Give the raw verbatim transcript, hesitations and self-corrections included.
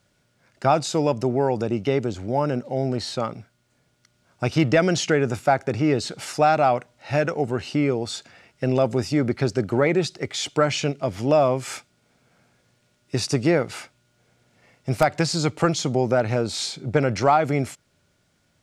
God so loved the world that he gave his one and only Son. Like he demonstrated the fact that he is flat out head over heels in love with you, because the greatest expression of love is to give. In fact, this is a principle that has been a driving